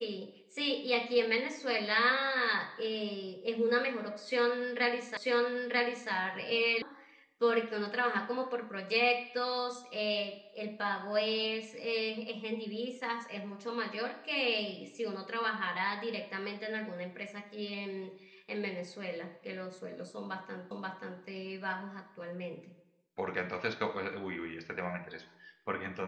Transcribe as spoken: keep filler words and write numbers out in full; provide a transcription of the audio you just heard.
Sí, sí, y aquí en Venezuela eh, es una mejor opción realizar el, porque uno trabaja como por proyectos, eh, el pago es, eh, es en divisas, es mucho mayor que si uno trabajara directamente en alguna empresa aquí en, en Venezuela, que los sueldos son bastante, son bastante bajos actualmente. Porque entonces, co- eh, uy, uy, este tema me interesa. Porque